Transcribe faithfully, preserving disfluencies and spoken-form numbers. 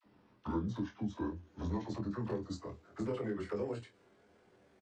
Granice sztuce wyznacza sobie tylko artysta. Wyznacza jego świadomość